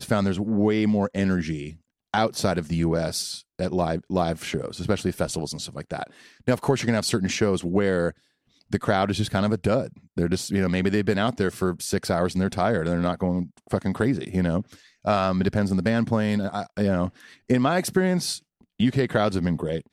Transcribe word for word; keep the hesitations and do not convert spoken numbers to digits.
found there's way more energy outside of the U S at live live shows, especially festivals and stuff like that. Now, of course, you're gonna have certain shows where the crowd is just kind of a dud. They're just, you know, maybe they've been out there for six hours and they're tired and they're not going fucking crazy, you know? Um, it depends on the band playing. I, you know, in my experience, U K crowds have been great.